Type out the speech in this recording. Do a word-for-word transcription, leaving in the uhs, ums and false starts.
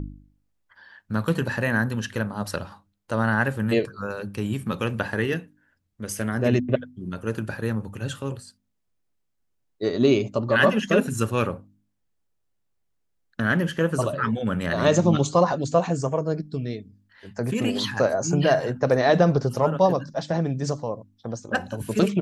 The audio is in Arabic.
المأكولات البحرية أنا عندي مشكلة معاها بصراحة. طبعا أنا عارف إن أنت إيه؟ كيف مأكولات بحرية، بس أنا عندي لا ليه مشكلة بقى؟ في المأكولات البحرية، ما باكلهاش خالص. إيه ليه؟ طب أنا عندي جربت مشكلة في طيب؟ الزفارة. أنا عندي مشكلة في طب الزفارة عموما انا يعني. عايز افهم مصطلح مصطلح الزفاره ده جبته منين؟ انت في جبته من انت ريحة، اصل انت ريحة انت بني ادم زفارة بتتربى ما كده. بتبقاش فاهم ان دي زفاره، عشان بس تبقى لا، انت كنت في طفل.